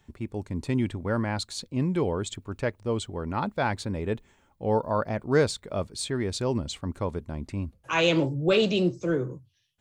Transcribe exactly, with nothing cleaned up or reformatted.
People continue to wear masks indoors to protect those who are not vaccinated or are at risk of serious illness from COVID nineteen. I am wading through